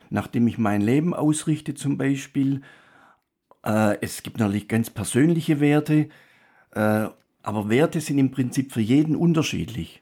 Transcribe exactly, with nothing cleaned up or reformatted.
nach dem ich mein Leben ausrichte zum Beispiel. Äh, es gibt natürlich ganz persönliche Werte, äh, aber Werte sind im Prinzip für jeden unterschiedlich.